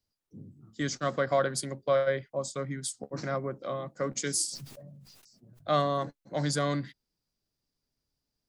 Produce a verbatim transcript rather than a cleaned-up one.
he was trying to play hard every single play. Also, he was working out with uh, coaches um, on his own.